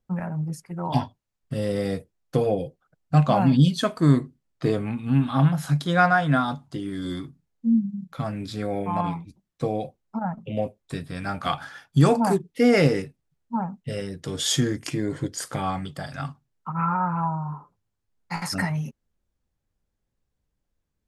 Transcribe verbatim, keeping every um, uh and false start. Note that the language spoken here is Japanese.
興味あるんですけど。あ、えーっと、なんかもうはい。飲食って、うん、あんま先がないなっていううん。感じを、まあ、ずあっとあ、はい。思ってて、なんか、よくはい。て、はい。えーっと、週休ふつかみたいな。ああ、確かに。